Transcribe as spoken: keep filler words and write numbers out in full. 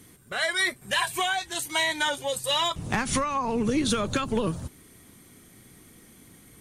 Baby, that's right, this man knows what's up. After all, these are a couple of